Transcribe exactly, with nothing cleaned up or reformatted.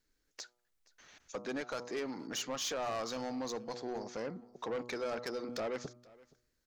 فالدنيا كانت ايه مش ماشيه زي ما هم ظبطوها، فاهم؟ وكمان كده كده انت عارف